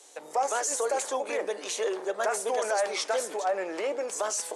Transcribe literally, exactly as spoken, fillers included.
Was, Was soll ich zugeben, wenn ich der Meinung bin, dass das nicht stimmt? Dass du einen Lebens... Was